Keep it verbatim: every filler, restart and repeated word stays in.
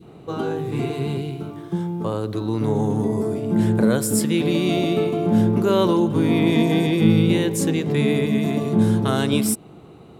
Под луной расцвели голубые цветы, они все